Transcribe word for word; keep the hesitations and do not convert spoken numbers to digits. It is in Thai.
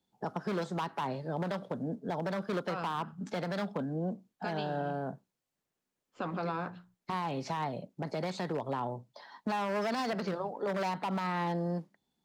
เราก็ขึ้นรถบัสไปเราก็ไม่ต้องขนเราก็ไม่ต้องขึ้นรถไฟฟ้าจะได้ไม่ต้องขนเอ่อสัมภาระใช่ใช่มันจะได้สะดวกเราเราก็น่าจะไปถึงโรงแรมประมาณ